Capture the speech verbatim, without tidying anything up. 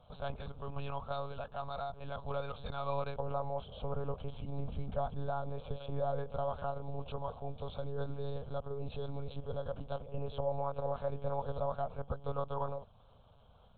Pues saben que estoy muy enojado de la Cámara en la jura de los senadores. Hablamos sobre lo que significa la necesidad de trabajar mucho más juntos a nivel de la provincia y del municipio de la capital. En eso vamos a trabajar y tenemos que trabajar respecto al otro, bueno.